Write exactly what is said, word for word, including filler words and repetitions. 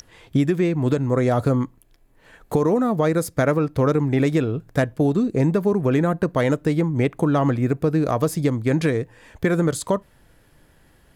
இதுவே முதன்முறையாகும். Corona virus பரவல் தொடரும் நிலையில் தற்போது எந்தவொரு வெளிநாட்டு பயணத்தையும் மேற்கொள்ளாமல் இருப்பது அவசியம் என்று பிரதமர் ஸ்காட்